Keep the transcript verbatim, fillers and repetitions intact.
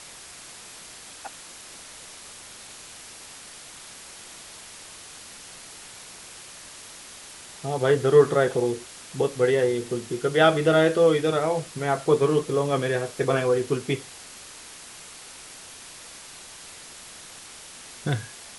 हाँ भाई जरूर ट्राई करो। बहुत बढ़िया है ये कुल्फी। कभी आप इधर आए तो इधर आओ, मैं आपको जरूर खिलाऊंगा मेरे हाथ से बनाई हुई कुल्फी।